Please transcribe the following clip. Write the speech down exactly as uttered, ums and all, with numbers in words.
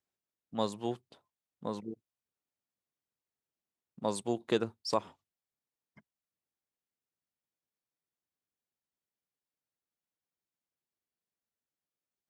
مضبوط، مضبوط. مضبوط كده، صح.